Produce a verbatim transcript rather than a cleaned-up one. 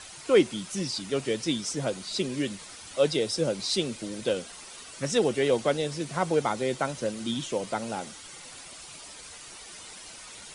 对比自己，就觉得自己是很幸运，而且是很幸福的。可是我觉得有关键是，他不会把这些当成理所当然。